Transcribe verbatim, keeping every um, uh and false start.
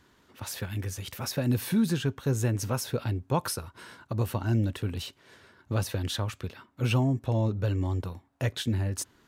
Was für ein Gesicht, was für eine physische Präsenz, was für ein Boxer, aber vor allem natürlich, was für ein Schauspieler. Jean-Paul Belmondo, Actionheld,